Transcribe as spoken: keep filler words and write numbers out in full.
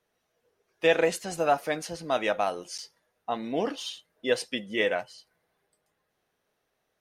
Té restes de defenses medievals, amb murs i espitlleres.